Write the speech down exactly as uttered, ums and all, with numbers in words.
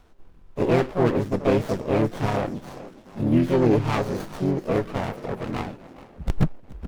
The airport is the base of Air Challenge and usually houses two aircraft overnight.